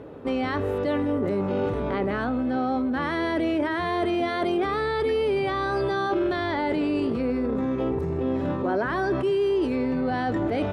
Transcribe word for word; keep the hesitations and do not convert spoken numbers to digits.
The afternoon, and I'll know Mary, Harry, Harry, Harry, I'll not marry you. Well, I'll give you a big